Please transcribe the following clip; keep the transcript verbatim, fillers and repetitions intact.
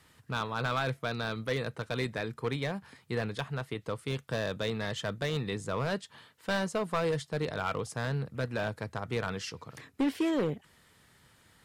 نعم، أنا أعرف أن بين التقاليد الكورية إذا نجحنا في التوفيق بين شابين للزواج فسوف يشتري العروسان بدلة كتعبير عن الشكر. بالفعل.